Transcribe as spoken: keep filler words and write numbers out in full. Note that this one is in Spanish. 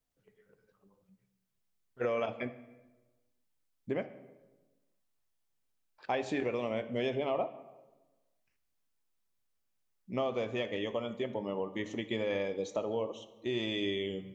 Pero la gente... Dime. Ay, sí, perdona, ¿me, me oyes bien ahora? No, te decía que yo con el tiempo me volví friki de, de Star Wars y